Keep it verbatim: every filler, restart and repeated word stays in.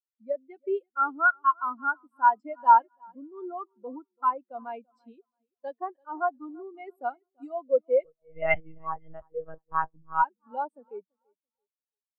यद्यपि अहाँ आ अहाँक साझेदार दुनू लोक बहुत पाइ कमाइत छी, तखन अहाँ दुनू मे सँ कियो गोटे शेयर विभाजनक व्यवस्थाक भार लऽ सकैत छी।